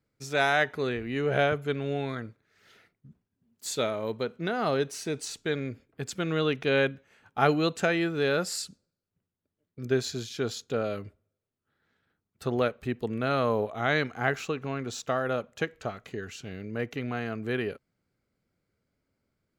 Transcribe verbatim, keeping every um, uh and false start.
Exactly. You have been warned. So, but no, it's it's been it's been really good. I will tell you this. This is just uh, to let people know. I am actually going to start up TikTok here soon, making my own video.